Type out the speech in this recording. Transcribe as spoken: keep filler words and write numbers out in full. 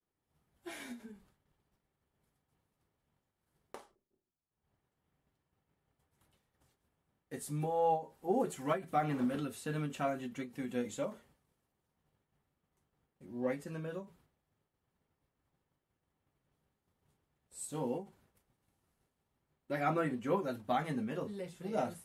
It's more... Oh, it's right bang in the middle of Cinnamon Challenge and Drink Through Dirty Sock. Right in the middle. So... Like, I'm not even joking, that's bang in the middle. Literally. Look at that.